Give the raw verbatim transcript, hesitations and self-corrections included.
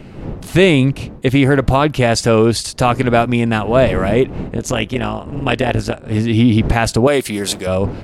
think if he heard a podcast host talking about me in that way, right? It's like, you know, my dad has he he passed away a few years ago,